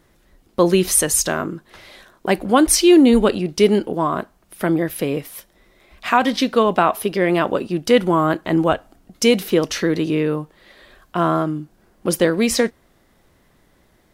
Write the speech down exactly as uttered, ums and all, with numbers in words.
belief system. Like, once you knew what you didn't want from your faith, how did you go about figuring out what you did want and what did feel true to you? Um, was there research?